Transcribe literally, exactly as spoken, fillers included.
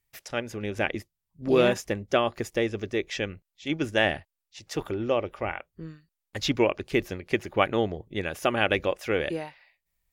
times when he was at his worst yeah. and darkest days of addiction. She was there. She took a lot of crap. Mm. And she brought up the kids, and the kids are quite normal. You know, somehow they got through it. Yeah.